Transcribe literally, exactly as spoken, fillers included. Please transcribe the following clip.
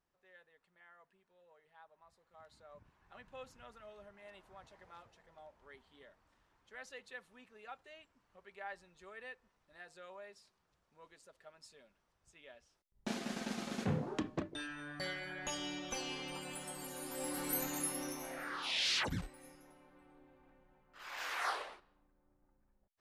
there, they're Camaro people, or you have a muscle car. So I'm be posting those on Ola Hermani. If you want to check them out, check them out right here. It's your S H F weekly update. Hope you guys enjoyed it, and as always, more good stuff coming soon. See you guys.